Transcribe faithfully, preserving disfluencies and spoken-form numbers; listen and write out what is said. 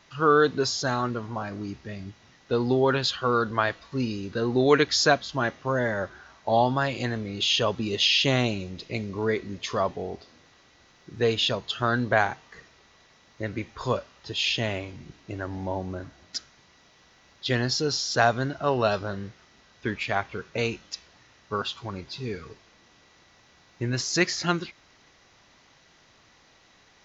heard the sound of my weeping. The Lord has heard my plea. The Lord accepts my prayer. All my enemies shall be ashamed and greatly troubled. They shall turn back and be put to shame in a moment. Genesis seven eleven through chapter eight, verse twenty-two. In the six hundred